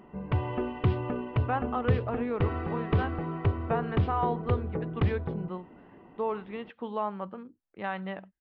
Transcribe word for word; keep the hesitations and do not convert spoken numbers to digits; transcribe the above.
Ben aray arıyorum. O yüzden ben mesela aldığım gibi duruyor Kindle. Doğru düzgün hiç kullanmadım. Yani